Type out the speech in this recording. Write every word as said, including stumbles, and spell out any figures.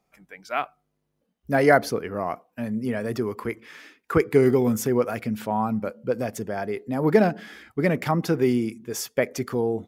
things up. No, you're absolutely right. And, you know, they do a quick quick Google and see what they can find, but but that's about it. Now we're gonna we're gonna come to the the spectacle